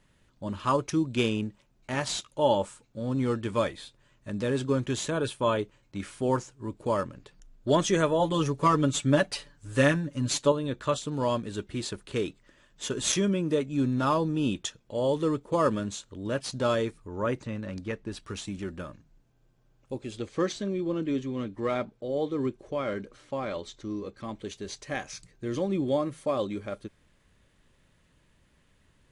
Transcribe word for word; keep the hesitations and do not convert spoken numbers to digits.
on how to gain S off on your device, and that is going to satisfy the fourth requirement. Once you have all those requirements met, then installing a custom ROM is a piece of cake. So assuming that you now meet all the requirements, let's dive right in and get this procedure done. Okay, so the first thing we want to do is we want to grab all the required files to accomplish this task. There's only one file you have to